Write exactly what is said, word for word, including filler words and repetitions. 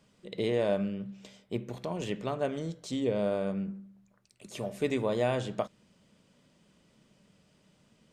Et, euh, et pourtant, j'ai plein d'amis qui, euh, qui ont fait des voyages et